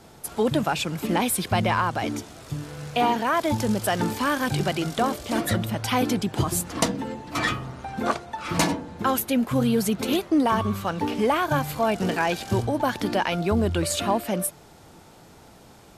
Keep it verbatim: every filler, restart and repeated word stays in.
Bote war schon fleißig bei der Arbeit. Er radelte mit seinem Fahrrad über den Dorfplatz und verteilte die Post. Aus dem Kuriositätenladen von Clara Freudenreich beobachtete ein Junge durchs Schaufenster